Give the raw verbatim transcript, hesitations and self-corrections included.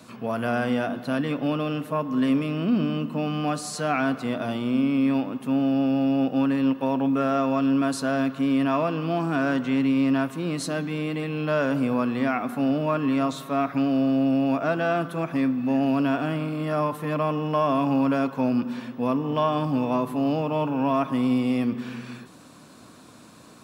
ولا يأتل أولو الفضل منكم والسعة أن يؤتوا أولي القربى والمساكين والمهاجرين في سبيل الله وليعفوا وليصفحوا ألا تحبون أن يغفر الله لكم والله غفور رحيم